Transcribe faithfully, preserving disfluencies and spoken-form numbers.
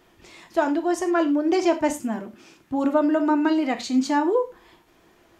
so అందుకోసం వాళ్ళు ముందే చెప్పేస్తున్నారు, పూర్వంలో మమ్మల్ని రక్షించావు,